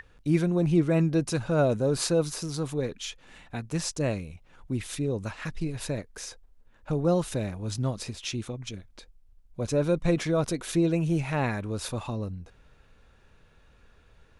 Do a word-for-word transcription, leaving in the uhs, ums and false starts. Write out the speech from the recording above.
even when he rendered to her those services of which, at this day, we feel the happy effects, her welfare was not his chief object. Whatever patriotic feeling he had was for Holland.